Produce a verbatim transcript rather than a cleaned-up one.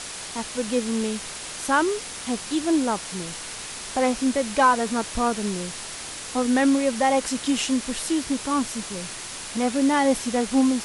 have forgiven me. Some have even loved me. But I think that God has not pardoned me. For the memory of that execution pursues me constantly, and every night I see that woman